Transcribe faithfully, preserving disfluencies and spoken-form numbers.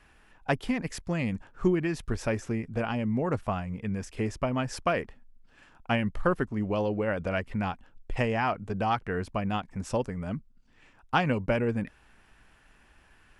I can't explain who it is precisely that I am mortifying in this case by my spite. I am perfectly well aware that I cannot pay out the doctors by not consulting them. I know better than